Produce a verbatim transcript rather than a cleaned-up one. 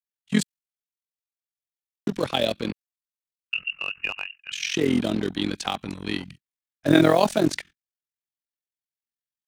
He's super high up in shade under being the top in the league. And then their offense